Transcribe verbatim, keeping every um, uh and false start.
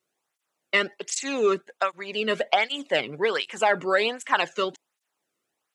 and to a reading of anything, really, because our brains kind of filter